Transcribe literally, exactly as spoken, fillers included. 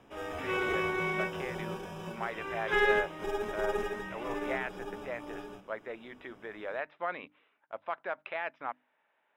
a kid who might have had uh, uh, a little gas at the dentist, like that YouTube video. That's funny. A fucked up cat's not